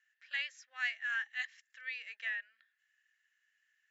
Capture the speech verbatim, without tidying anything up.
Place white at F three again.